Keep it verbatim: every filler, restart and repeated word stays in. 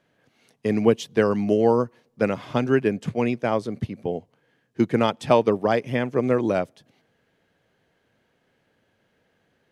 in which there are more than one hundred twenty thousand people who cannot tell their right hand from their left,